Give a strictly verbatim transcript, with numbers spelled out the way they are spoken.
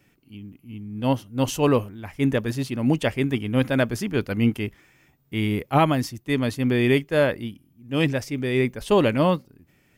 y, y no, no solo la gente A P C, sino mucha gente que no está en A P C, pero también que eh, ama el sistema de siembra directa, y no es la siembra directa sola, ¿no?